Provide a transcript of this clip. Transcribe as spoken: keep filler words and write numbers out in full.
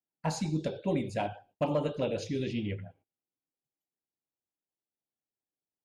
ha sigut actualitzat per la Declaració de Ginebra.